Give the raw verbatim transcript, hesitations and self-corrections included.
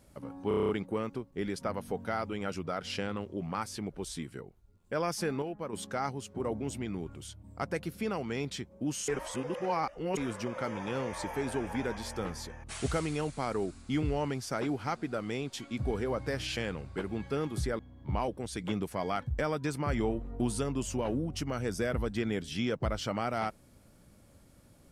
Por enquanto, ele estava focado em ajudar Shannon o máximo possível. Ela acenou para os carros por alguns minutos, até que finalmente o surf de um caminhão se fez ouvir à distância. O caminhão parou e um homem saiu rapidamente e correu até Shannon, perguntando se ela... Mal conseguindo falar, ela desmaiou, usando sua última reserva de energia para chamar a...